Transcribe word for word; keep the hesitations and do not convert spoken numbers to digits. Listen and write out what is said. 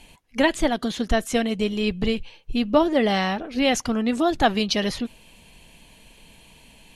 Grazie alla consultazione dei libri, i Baudelaire riescono ogni volta a vincere sul